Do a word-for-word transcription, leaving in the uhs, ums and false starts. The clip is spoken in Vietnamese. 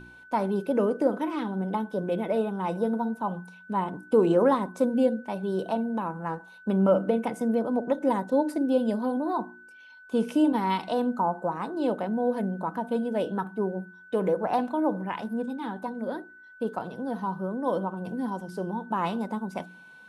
Tại vì cái đối tượng khách hàng mà mình đang kiểm đến ở đây là dân văn phòng và chủ yếu là sinh viên. Tại vì em bảo là mình mở bên cạnh sinh viên với mục đích là thu hút sinh viên nhiều hơn đúng không? Thì khi mà em có quá nhiều cái mô hình quán cà phê như vậy, mặc dù chỗ để của em có rộng rãi như thế nào chăng nữa, thì có những người họ hướng nội hoặc là những người họ thật sự muốn học bài ấy, người ta cũng sẽ